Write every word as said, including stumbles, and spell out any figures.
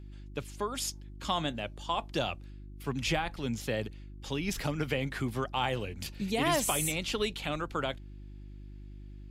The first comment that popped up from Jacqueline said, please come to Vancouver Island. Yes. It is financially counterproductive.